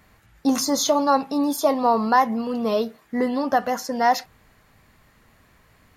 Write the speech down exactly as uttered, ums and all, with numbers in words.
Il se surnomme initialement Mad Mooney, le nom d'un personnage.